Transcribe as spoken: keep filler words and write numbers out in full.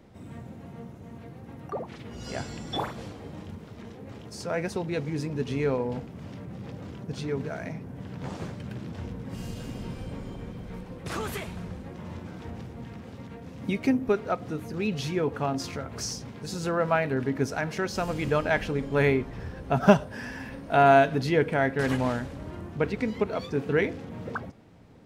Yeah. So I guess we'll be abusing the Geo, the Geo guy. You can put up to three Geo constructs. This is a reminder because I'm sure some of you don't actually play uh, uh, the Geo character anymore. But you can put up to three.